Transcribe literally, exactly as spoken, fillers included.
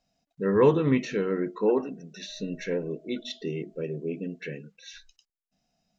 The roadometer recorded the distance travelled each day by the wagon trains.